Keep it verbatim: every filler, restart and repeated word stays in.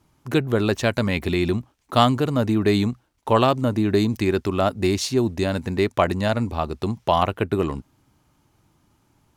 പൻഘട്ട് വെള്ളച്ചാട്ട മേഖലയിലും കാംഗർ നദിയുടെയും കൊളാബ് നദിയുടെയും തീരത്തുള്ള ദേശീയോദ്യാനത്തിന്റെ പടിഞ്ഞാറൻ ഭാഗത്തും പാറക്കെട്ടുകളുണ്ട്.